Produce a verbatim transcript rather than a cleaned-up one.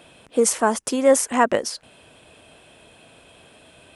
his fastidious habits.